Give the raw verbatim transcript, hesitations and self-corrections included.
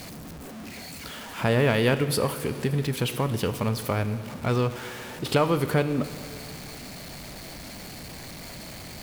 Ja, ja, ja, ja, du bist auch definitiv der Sportlichere von uns beiden. Also ich glaube, wir können